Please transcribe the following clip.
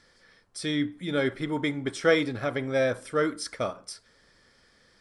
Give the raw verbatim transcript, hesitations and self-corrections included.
to, you know, people being betrayed and having their throats cut.